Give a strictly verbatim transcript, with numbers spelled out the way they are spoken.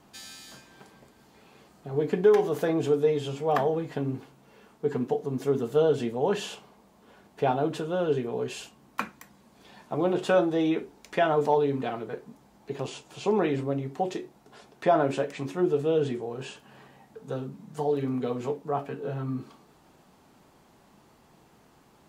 Now we can do other things with these as well. We can we can put them through the VersiVoice, piano to VersiVoice. I'm going to turn the piano volume down a bit because for some reason when you put it the piano section through the VersiVoice, the volume goes up rapid. Um,